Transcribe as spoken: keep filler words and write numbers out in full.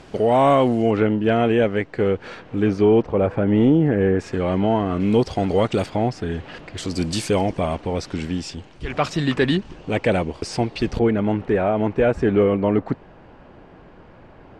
endroit où j'aime bien aller avec euh, les autres, la famille, et c'est vraiment un autre endroit que la France et quelque chose de différent par rapport à ce que je vis ici. Quelle partie de l'Italie? La Calabre, San Pietro in Amantea. Amantea, c'est le, dans le coup